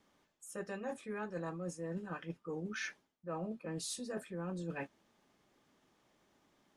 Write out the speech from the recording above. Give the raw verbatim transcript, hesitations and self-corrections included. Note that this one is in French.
C'est un affluent de la Moselle en rive gauche, donc un sous-affluent du Rhin.